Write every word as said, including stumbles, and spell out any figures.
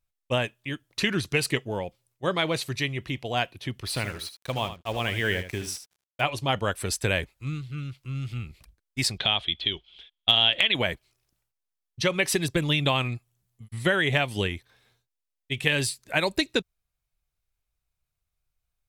But your Tudor's Biscuit World, where are my West Virginia people at, the two percenters? Come on, I want to hear you, because that was my breakfast today. Mm-hmm, mm-hmm. Decent coffee, too. Uh, anyway, Joe Mixon has been leaned on very heavily because I don't think the